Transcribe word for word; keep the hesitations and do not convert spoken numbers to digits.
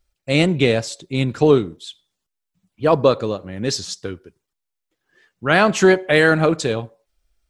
and guest includes, y'all buckle up, man. This is stupid. Round trip air and hotel,